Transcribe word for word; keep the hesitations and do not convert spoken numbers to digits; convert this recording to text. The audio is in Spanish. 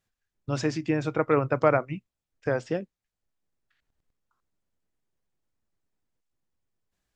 No sé si tienes otra pregunta para mí, Sebastián.